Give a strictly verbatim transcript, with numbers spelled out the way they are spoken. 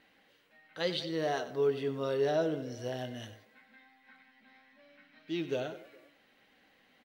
Kaç lira borcum var yavrum sana? Bir daha.